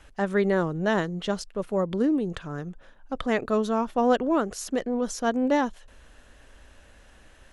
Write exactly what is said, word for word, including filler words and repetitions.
Every now and then, just before blooming time, a plant goes off all at once, smitten with sudden death.